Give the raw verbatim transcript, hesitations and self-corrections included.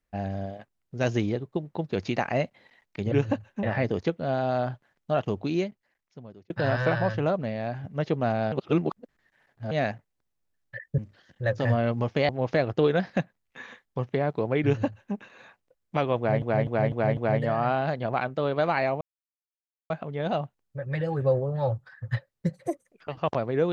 à, ra gì ấy, cũng cũng kiểu trị đại ấy, kiểu như là hay tổ chức ờ, nó là thủ quỹ ấy, xong rồi tổ chức uh, flash mob À, trên lớp này, nói chung là nha. Ừ. là Xong à, rồi một phe một phe của tôi nữa, một phe của mấy đứa, ừ. bao gồm cả mấy anh và mấy anh và mấy anh và mấy anh và mấy đứa nhỏ nhỏ bạn tôi, bye bye ông, ông nhớ không? mấy, mấy đứa quy bu đúng không? Không, không phải mấy đứa